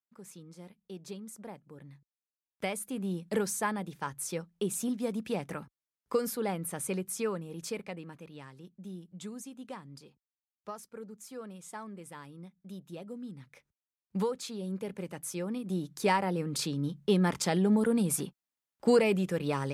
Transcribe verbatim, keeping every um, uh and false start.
Singer e James Bradburn. Testi di Rossana Di Fazio e Silvia Di Pietro. Consulenza, selezione e ricerca dei materiali di Giusy Di Gangi. Post-produzione e sound design di Diego Minac. Voci e interpretazione di Chiara Leoncini e Marcello Moronesi. Cura editoriale